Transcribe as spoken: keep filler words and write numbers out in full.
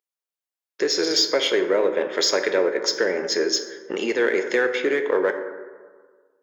This is especially relevant for psychedelic experiences in either a therapeutic or rec-